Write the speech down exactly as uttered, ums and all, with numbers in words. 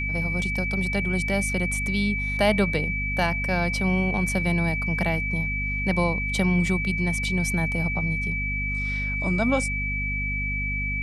Vy hovoříte o tom, že to je důležité svědectví té doby, tak čemu on se věnuje konkrétně? Nebo čemu můžou být dnes přínosné ty jeho paměti? On tam vlastně